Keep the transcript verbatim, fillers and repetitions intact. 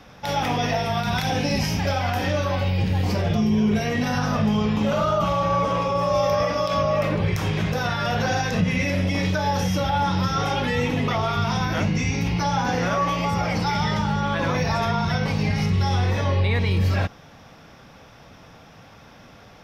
May aalis tayo sa tunay na mundo. Dadalhin kita sa aming bahay. Di tayo mag-away. Aalis tayo.